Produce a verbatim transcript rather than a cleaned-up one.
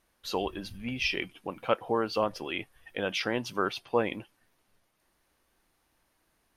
The capsule is V-shaped when cut horizontally in a transverse plane.